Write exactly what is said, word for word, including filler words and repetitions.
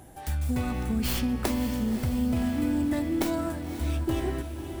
我不是故意对你冷漠。